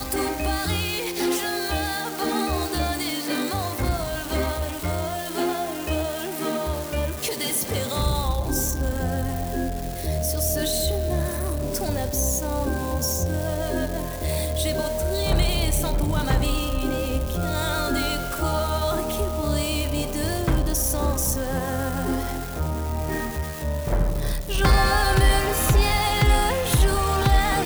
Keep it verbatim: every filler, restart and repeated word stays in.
Je remue le ciel, le jour, la